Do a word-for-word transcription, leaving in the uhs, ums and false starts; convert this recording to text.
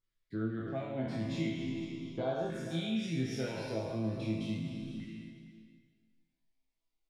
Sure, it probably went too cheap. Guys, it's easy to sell stuff when they're too cheap.